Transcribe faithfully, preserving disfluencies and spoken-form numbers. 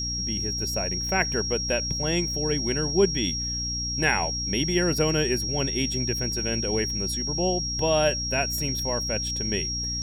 be his deciding factor, but that playing for a winner would be. Now, maybe Arizona is one aging defensive end away from the Super Bowl, but that seems far-fetched to me.